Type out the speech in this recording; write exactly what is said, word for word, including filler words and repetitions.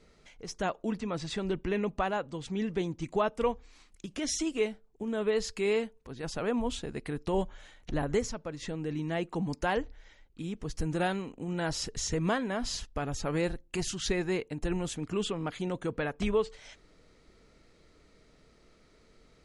esta última sesión del Pleno para dos mil veinticuatro. ¿Y qué sigue una vez que, pues ya sabemos, se decretó la desaparición del I N A I como tal? Y pues tendrán unas semanas para saber qué sucede en términos incluso, me imagino que operativos.